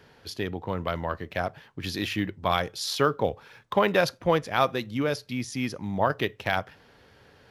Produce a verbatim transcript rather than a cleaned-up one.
stablecoin by market cap, which is issued by Circle. CoinDesk points out that U S D C's market cap